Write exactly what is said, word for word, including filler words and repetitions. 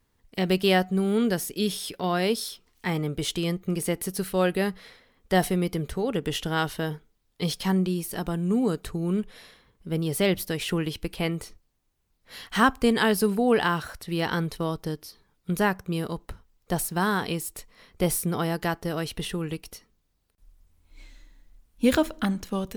Er begehrt nun, dass ich euch, einem bestehenden Gesetze zufolge, dafür mit dem Tode bestrafe. Ich kann dies aber nur tun, wenn ihr selbst euch schuldig bekennt. Habt denn also wohl Acht, wie ihr antwortet, und sagt mir, ob das wahr ist, dessen euer Gatte euch beschuldigt.« Hierauf antwortete